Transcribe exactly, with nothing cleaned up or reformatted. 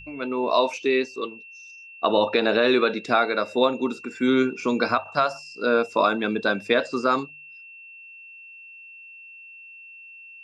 wenn du aufstehst und aber auch generell über die Tage davor ein gutes Gefühl schon gehabt hast, äh, vor allem ja mit deinem Pferd zusammen?